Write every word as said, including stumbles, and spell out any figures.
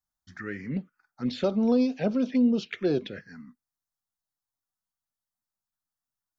dream, and suddenly everything was clear to him.